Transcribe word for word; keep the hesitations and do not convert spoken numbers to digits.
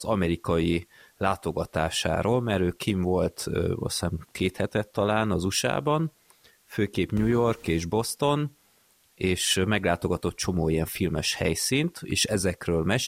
az amerikai látogatásáról, mert ő kim volt, azt hiszem két hetet talán az u es á-ban, főképp New York és Boston, és meglátogatott csomó ilyen filmes helyszínt, és ezekről mesél,